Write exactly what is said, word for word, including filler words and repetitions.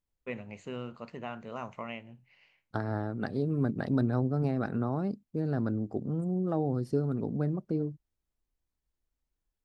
Quên là ngày xưa có thời gian tớ làm frontend. À, nãy mình nãy mình không có nghe bạn nói, chứ là mình cũng lâu hồi xưa mình cũng quên mất tiêu.